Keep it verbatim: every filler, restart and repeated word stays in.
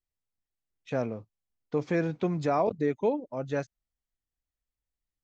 चलो, तो फिर तुम जाओ देखो और जैसे